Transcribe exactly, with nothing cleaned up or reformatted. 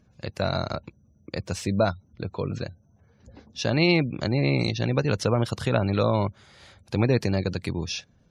את, ה, את הסיבה לכל זה. שאני, אני, שאני באתי לצבא מחתחילה, אני לא, תמיד הייתי נגד הכיבוש.